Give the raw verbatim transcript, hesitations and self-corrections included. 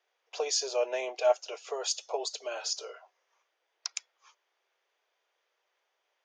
places are named after the first postmaster.